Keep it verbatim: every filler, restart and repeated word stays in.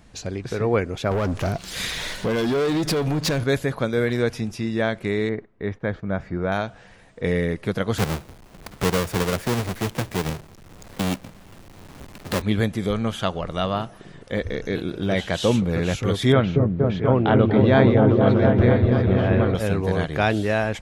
salir, pero sí. Bueno, se aguanta. Bueno, yo he dicho muchas veces cuando he venido a Chinchilla que esta es una ciudad eh, que otra cosa no, pero celebraciones y fiestas tienen. Y dos mil veintidós nos aguardaba eh, eh, la hecatombe, la explosión, a lo que ya hay actualmente el volcán ya